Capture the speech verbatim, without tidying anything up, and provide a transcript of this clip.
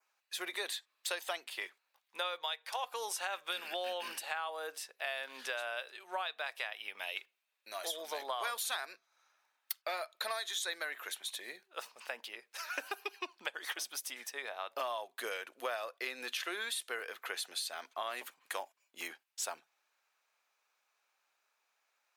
It's really good. So thank you. No, my cockles have been warmed, Howard, and uh, right back at you, mate. Nice All one, the mate. love. Well, Sam, uh, can I just say Merry Christmas to you? Oh, thank you. Merry Christmas to you too, Howard. Oh, good. Well, in the true spirit of Christmas, Sam, I've got you some